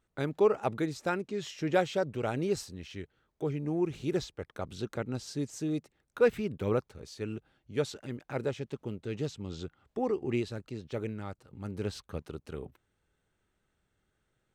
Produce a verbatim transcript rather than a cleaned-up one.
أمۍ کوٚر افغانستان کِس شجاع شاہ درانی یَس نِش کوہ نور ہیرس پٮ۪ٹھ قبضہٕ کرنس سۭتۍ سۭتۍ کٲفی دولت حٲصِل، یۄس أمۍ ارداہ شیتھ کنُتأجی ہَس منٛز پوٗرٕ اڈیشہ کِس جگن ناتھ مندرس خٲطرٕ ترٲو۔